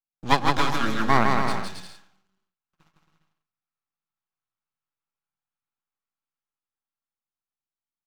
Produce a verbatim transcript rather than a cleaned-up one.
What will go through your mind?